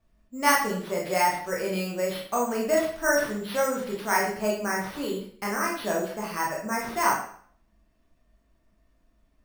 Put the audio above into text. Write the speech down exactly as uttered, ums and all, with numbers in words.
"Nothing," said Jasper in English, "only this person chose to try to take my seat, and I chose to have it myself."